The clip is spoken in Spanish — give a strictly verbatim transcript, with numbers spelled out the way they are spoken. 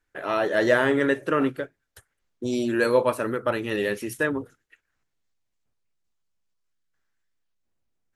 a- allá en electrónica y luego pasarme para ingeniería del sistema.